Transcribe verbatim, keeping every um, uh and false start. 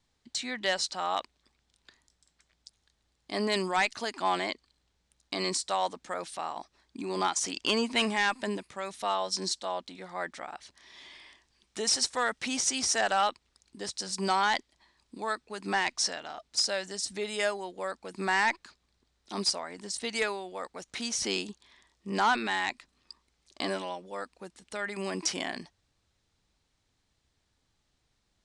to your desktop and then right click on it and install the profile. You will not see anything happen. The profile is installed to your hard drive. This is for a P C setup. This does not work with Mac setup. So this video will work with Mac. I'm sorry, this video will work with P C, not Mac, and it'll work with the thirty-one ten.